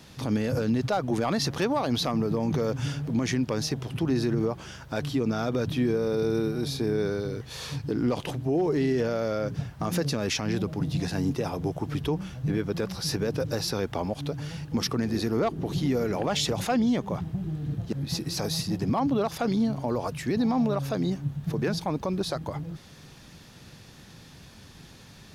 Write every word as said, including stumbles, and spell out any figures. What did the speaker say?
Mais un État gouverné, c'est prévoir, il me semble. Donc, euh, moi, j'ai une pensée pour tous les éleveurs à qui on a abattu euh, euh, leurs troupeaux. Et euh, en fait, si on avait changé de politique sanitaire beaucoup plus tôt, eh bien, peut-être ces bêtes, elles ne seraient pas mortes. Moi, je connais des éleveurs pour qui euh, leur vache, c'est leur famille, quoi. C'est, ça, c'est des membres de leur famille. On leur a tué des membres de leur famille. Il faut bien se rendre compte de ça, quoi.